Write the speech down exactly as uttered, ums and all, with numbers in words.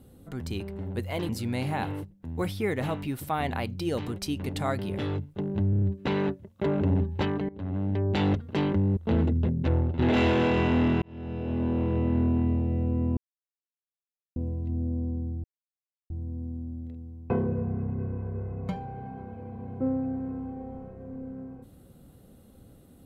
boutique with any needs you may have. We're here to help you find ideal boutique guitar gear.